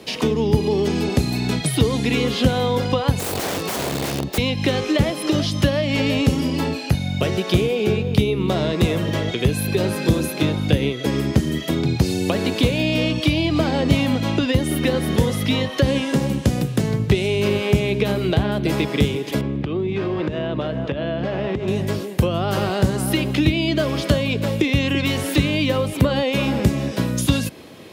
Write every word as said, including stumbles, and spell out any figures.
Škurumų sugrįžau pas, kad leisk už tai, patikėki manim, viskas bus kitaip. Patikėki manim, viskas bus kitaip. Bėga metai taip greit, tu jau nematai. Pasiklydau už tai ir visi jausmai